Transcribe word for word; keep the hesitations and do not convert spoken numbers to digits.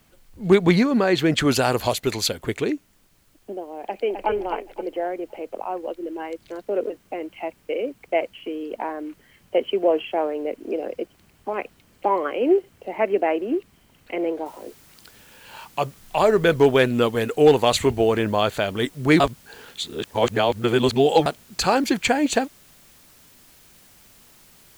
Were you amazed when she was out of hospital so quickly? No, I think unlike the majority of people, I wasn't amazed, and I thought it was fantastic that she um, that she was showing that, you know, it's quite fine to have your baby and then go home. I, I remember when uh, when all of us were born in my family, we uh, times have changed, haven't